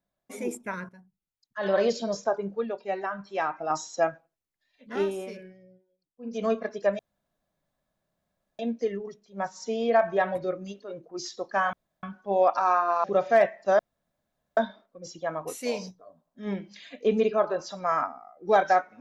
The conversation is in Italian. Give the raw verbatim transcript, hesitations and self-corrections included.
sei stata? Allora, io sono stata in quello che è l'Anti-Atlas Ah, e sì. mh, quindi noi praticamente l'ultima sera abbiamo dormito in questo campo a Purafett, come si chiama quel Sì. posto? Mm. E mi ricordo, insomma, guarda.